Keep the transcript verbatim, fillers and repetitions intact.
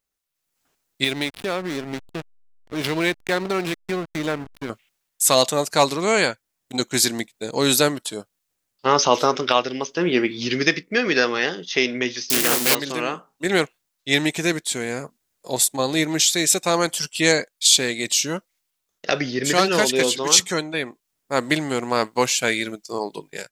yirmi iki abi, yirmi iki. Cumhuriyet gelmeden önceki yıl fiilen bitiyor. Saltanat kaldırılıyor ya bin dokuz yüz yirmi ikide. O yüzden bitiyor. Ha, saltanatın kaldırılması değil mi? yirmi yirmide bitmiyor muydu ama ya? Şeyin meclisin ilanından sonra. Bilmiyorum. yirmi ikide bitiyor ya. Osmanlı yirmi üçte ise tamamen Türkiye şeye geçiyor. Abi yirmide Şu an ne kaç oluyor kaç? o zaman? üç iki öndeyim. Ha, bilmiyorum abi. Boş ver yirmide ne olduğunu ya.